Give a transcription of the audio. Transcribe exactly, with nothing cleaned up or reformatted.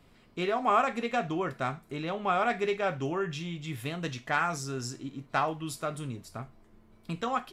Ele é o maior agregador, tá? Ele é o maior agregador de, de venda de casas e, e tal dos Estados Unidos, tá? Então, aqui,